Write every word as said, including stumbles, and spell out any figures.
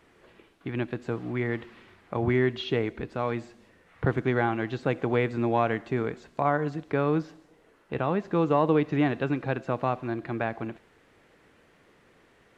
Even if it's a weird, a weird shape, it's always perfectly round. Or just like the waves in the water too. As far as it goes, it always goes all the way to the end. It doesn't cut itself off and then come back when it